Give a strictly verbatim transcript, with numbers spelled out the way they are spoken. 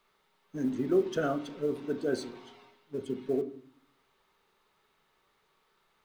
And he looked out over the desert that had brought